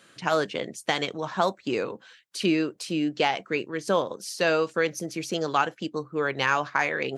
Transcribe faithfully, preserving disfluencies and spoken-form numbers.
intelligence, then it will help you to, to get great results. So for instance, you're seeing a lot of people who are now hiring